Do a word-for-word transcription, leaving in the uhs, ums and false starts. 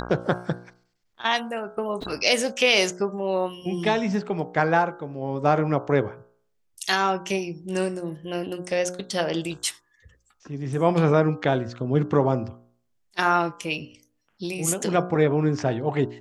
Ah, no, como, ¿eso qué es? Como, Un mm, cáliz es como calar, como dar una prueba. ah, ok, no, no, no, nunca había escuchado el dicho. Si dice, vamos a dar un cáliz, como ir probando. Ah, ok, Una, listo. una prueba, un ensayo. Ok,